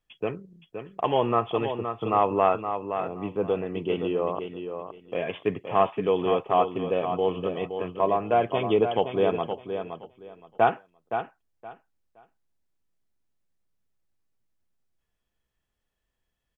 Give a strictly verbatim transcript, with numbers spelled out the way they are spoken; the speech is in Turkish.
Ama ondan sonra Ama işte ondan sınavlar, sınavlar, vize dönemi geliyor, geliyor. Veya işte bir tatil oluyor, tatilde bozdum ettim falan derken geri toplayamadım. Sen? Sen?